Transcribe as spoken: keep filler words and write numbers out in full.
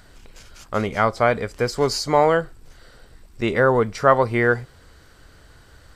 on the outside. If this was smaller, the air would travel here